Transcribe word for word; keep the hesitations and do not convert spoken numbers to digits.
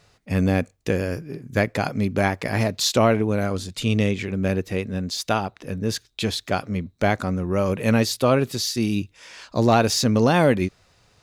And that uh, that got me back. I had started when I was a teenager to meditate and then stopped. And this just got me back on the road. And I started to see a lot of similarity.